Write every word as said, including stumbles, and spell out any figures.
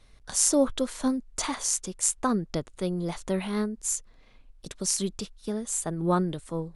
A sort of fantastic, stunted thing left her hands. It was ridiculous and wonderful.